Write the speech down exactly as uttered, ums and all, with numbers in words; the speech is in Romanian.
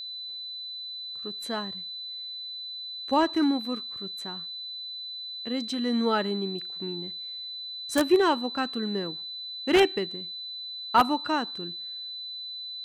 Cruțare. Poate mă vor cruța. Regele nu are nimic cu mine. Să vină avocatul meu. Repede! Avocatul!